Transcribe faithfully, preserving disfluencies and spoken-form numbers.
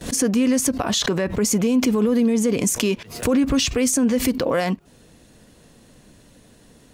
Së dielës së Pashkëve, presidenti Volodymyr Zelenski foli për shpresën dhe fitoren.